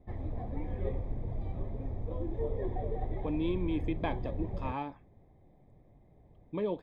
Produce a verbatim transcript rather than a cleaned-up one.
วันนี้มีฟีดแบ็กจากลูกค้าไม่โอเค